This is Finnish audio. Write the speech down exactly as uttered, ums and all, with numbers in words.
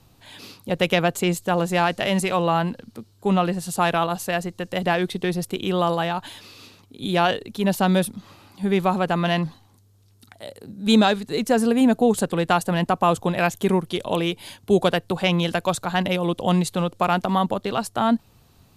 Ja tekevät siis tällaisia, että ensin ollaan kunnallisessa sairaalassa ja sitten tehdään yksityisesti illalla. Ja, ja Kiinassa on myös hyvin vahva tämmöinen, viime, itse asiassa viime kuussa tuli taas tämmöinen tapaus, kun eräs kirurgi oli puukotettu hengiltä, koska hän ei ollut onnistunut parantamaan potilastaan.